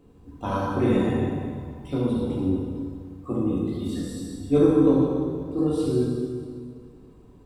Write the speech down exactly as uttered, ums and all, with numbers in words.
다 불에 태워서 죽는 그런 일들이 있었습니다. 여러분도 들었을